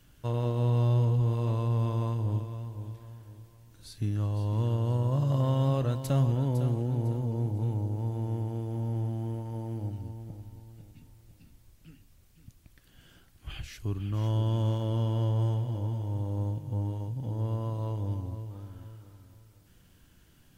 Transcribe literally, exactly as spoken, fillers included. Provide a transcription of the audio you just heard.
زيارتهم احشرنا